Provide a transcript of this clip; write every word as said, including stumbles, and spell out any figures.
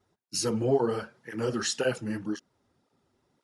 Zamora and other staff members